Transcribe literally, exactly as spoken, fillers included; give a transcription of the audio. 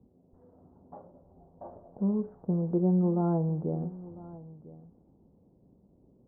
Тускин, Гренландия.